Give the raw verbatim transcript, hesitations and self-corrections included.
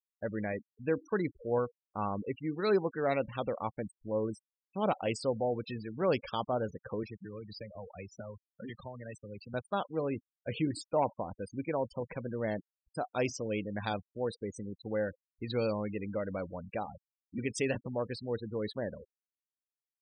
every night. They're pretty poor. Um, if you really look around at how their offense flows, it's a lot of I S O ball, which is a really cop-out as a coach if you're really just saying, oh, I S O, or you're calling it isolation. That's not really a huge thought process. We can all tell Kevin Durant to isolate and have floor spacing to where he's really only getting guarded by one guy. You could say that for Marcus Morris and Julius Randle.